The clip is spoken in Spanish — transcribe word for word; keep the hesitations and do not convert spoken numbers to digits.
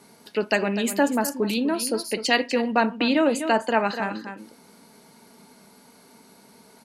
Los protagonistas masculinos sospechar que un vampiro está trabajando.